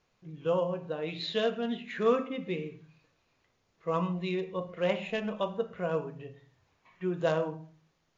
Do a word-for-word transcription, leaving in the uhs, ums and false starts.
Lord, thy servants surely be from the oppression of the proud. Do thou